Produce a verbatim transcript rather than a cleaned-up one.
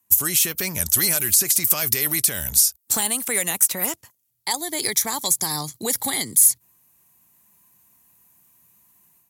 free shipping, and three sixty-five day returns. Planning for your next trip? Elevate your travel style with Quince.